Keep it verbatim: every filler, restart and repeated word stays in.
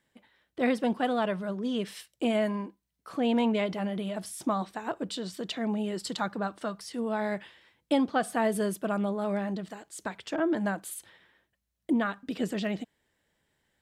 There has been quite a lot of relief in claiming the identity of small fat, which is the term we use to talk about folks who are in plus sizes, but on the lower end of that spectrum. And that's not because there's anything